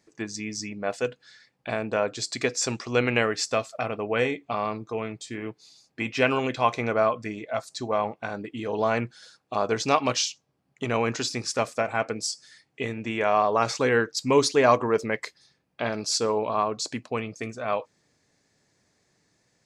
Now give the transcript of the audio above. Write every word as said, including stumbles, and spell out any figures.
the Z Z method. And uh, just to get some preliminary stuff out of the way, I'm going to be generally talking about the F two L and the E O line. Uh, there's not much, you know, interesting stuff that happens in the uh, last layer. It's mostly algorithmic, and so uh, I'll just be pointing things out.